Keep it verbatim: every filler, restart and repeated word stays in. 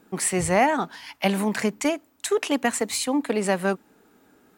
Donc ces aires, elles vont traiter toutes les perceptions que les aveugles